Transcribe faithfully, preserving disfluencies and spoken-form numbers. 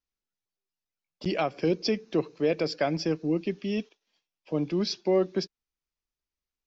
Die A vierzig durchquert das ganze Ruhrgebiet von Duisburg bis